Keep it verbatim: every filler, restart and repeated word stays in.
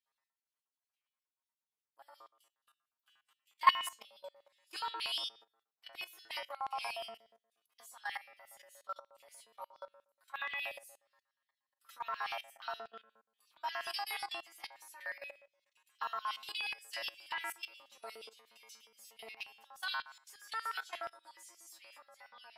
Well, that's me. You're me. A piece of it wrong aside, this is well, this problem. Cries. Cries. Um, but I think I'm going to leave this episode uh, here. So if you guys did enjoy it, don't forget to give this video a thumbs up. Subscribe to my channel, and this is sweet content below.